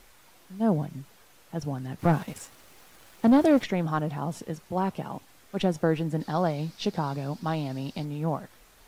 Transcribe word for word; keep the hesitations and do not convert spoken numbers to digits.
No one has won that prize. Another extreme haunted house is Blackout, which has versions in L A, Chicago, Miami, and New York.